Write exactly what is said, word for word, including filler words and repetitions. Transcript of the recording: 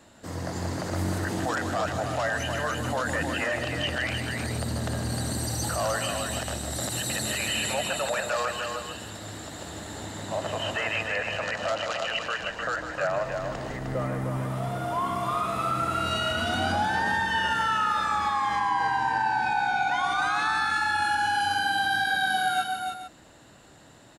Reported possible fire short report at Jackson Street. Callers can see smoke in the windows. Also stating that somebody possibly just burned the curtain down.